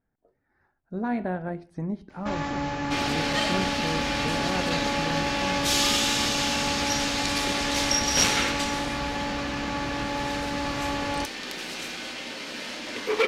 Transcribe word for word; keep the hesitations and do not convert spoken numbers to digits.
Leider reicht sie nicht aus, um den